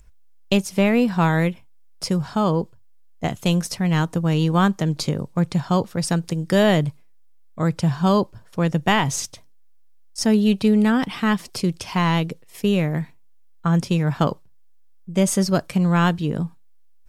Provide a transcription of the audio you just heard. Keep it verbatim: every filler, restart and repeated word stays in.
It's very hard to hope that things turn out the way you want them to, or to hope for something good, or to hope for the best. So you do not have to tag fear onto your hope. This is what can rob you